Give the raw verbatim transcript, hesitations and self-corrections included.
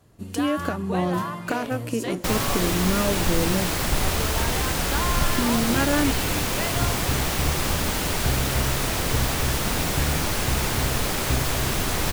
Tye ka mol kato ki i te pii ma obole maram